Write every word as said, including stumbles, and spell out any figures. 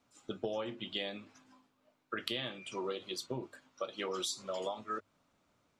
The boy began began to read his book, but he was no longer